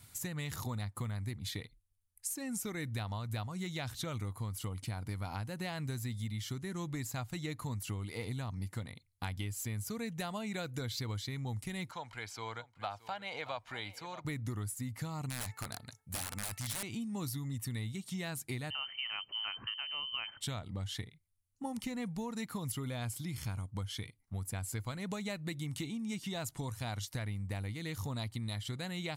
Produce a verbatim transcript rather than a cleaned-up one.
سم خنک کننده میشه. سنسور دما دمای یخچال رو کنترل کرده و عدد اندازه‌گیری شده رو به صفحه کنترل اعلام میکنه. اگه سنسور دما ایراد داشته باشه ممکنه کمپرسور و فن اواپوریتور به درستی کار نکنن. در نتیجه این موضوع میتونه یکی از علت یخچال باشه. ممکنه برد کنترل اصلی خراب باشه. متاسفانه باید بگیم که این یکی از پرخرج‌ترین دلایل خنک نشدن